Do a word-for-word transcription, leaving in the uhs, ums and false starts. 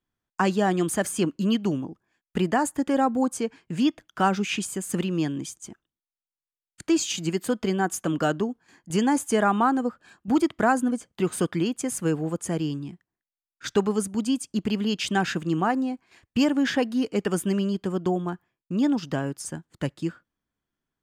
А я о нем совсем и не думал, придаст этой работе вид кажущейся современности. В тысяча девятьсот тринадцатом году династия Романовых будет праздновать трехсотлетие своего воцарения. Чтобы возбудить и привлечь наше внимание, первые шаги этого знаменитого дома не нуждаются в таких